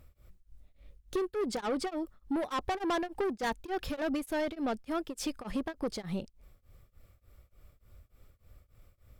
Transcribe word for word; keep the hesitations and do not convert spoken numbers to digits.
କିନ୍ତୁ ଯାଉ ଯାଉ ମୁଁ ଆପଣମାନଙ୍କୁ ଜାତୀୟ ଖେଳ ବିଷୟରେ ମଧ୍ୟ କିଛି କହିବାକୁ ଚାହେଁ ।